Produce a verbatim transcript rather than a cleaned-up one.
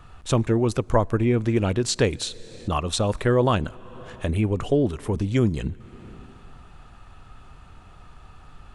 Sumter was the property of the United States, not of South Carolina, and he would hold it for the Union